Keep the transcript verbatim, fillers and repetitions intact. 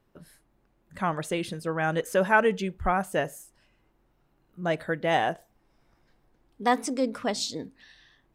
of conversations around it. So how did you process like her death? That's a good question.